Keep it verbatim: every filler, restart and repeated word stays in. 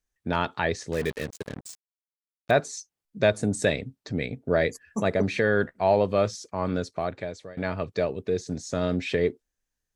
not isolated incidents. That's that's insane to me, right? Like, I'm sure all of us on this podcast right now have dealt with this in some shape,